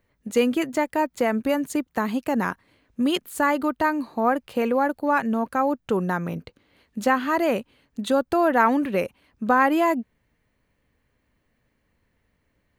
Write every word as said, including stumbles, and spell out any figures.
ᱡᱮᱜᱮᱫ ᱡᱟᱠᱟᱛ ᱪᱟᱢᱯᱤᱭᱚᱱᱥᱤᱯ ᱛᱟᱦᱮᱸ ᱠᱟᱱᱟ ᱢᱤᱛ ᱥᱟᱭ ᱜᱚᱴᱟᱝ ᱦᱚᱲ ᱠᱷᱮᱞᱣᱟᱲ ᱠᱚᱣᱟᱜ ᱱᱚᱠᱼᱟᱣᱩᱴ ᱴᱩᱨᱱᱟᱢᱮᱱᱴ, ᱡᱟᱦᱟᱸ ᱨᱮ ᱡᱚᱛᱚ ᱨᱟᱣᱩᱱᱰ ᱨᱮ ᱵᱟᱨᱭᱟ